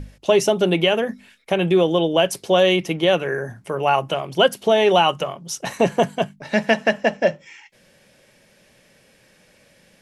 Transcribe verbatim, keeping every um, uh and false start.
play something together, kind of do a little let's play together for Loud Thumbs. Let's play Loud Thumbs.